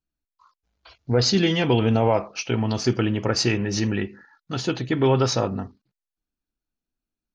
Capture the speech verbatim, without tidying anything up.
Василий не был виноват, что ему насыпали непросеянной земли, но все-таки было досадно.